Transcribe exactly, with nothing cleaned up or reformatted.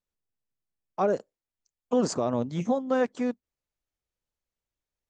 あれ、どうですか？あの、日本の野球っ